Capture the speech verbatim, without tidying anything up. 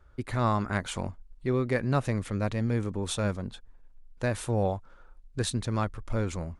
Be calm, Axel. You will get nothing from that immovable servant. Therefore, listen to my proposal.